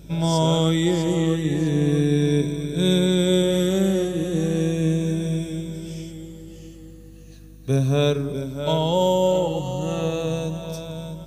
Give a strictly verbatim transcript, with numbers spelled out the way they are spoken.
مایه به هر آهت